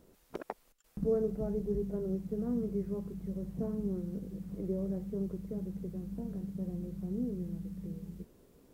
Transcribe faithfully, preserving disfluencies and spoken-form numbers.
Tu pourrais nous parler de l'épanouissement et des joies que tu ressens, euh, et des relations que tu as avec les enfants quand tu es dans les familles ou avec les...